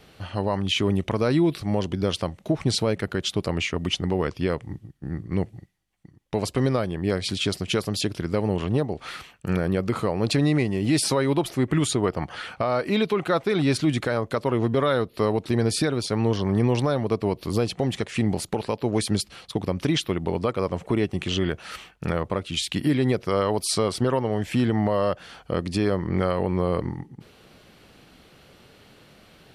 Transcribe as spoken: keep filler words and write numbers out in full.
вам ничего не продают, может быть, даже там кухня своя какая-то, что там еще обычно бывает. Я, ну, по воспоминаниям, я, если честно, в частном секторе давно уже не был, не отдыхал, но, тем не менее, есть свои удобства и плюсы в этом. Или только отель, есть люди, которые выбирают вот именно сервис, им нужен, не нужна им вот это вот, знаете, помните, как фильм был «Спортлото» восемьдесят, сколько там, три, что ли, было, да, когда там в Курятнике жили практически, или нет, вот с, с Мироновым фильм, где он...